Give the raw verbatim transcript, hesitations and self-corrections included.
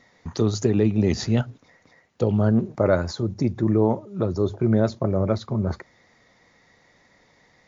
de la iglesia toman para su título las dos primeras palabras con las que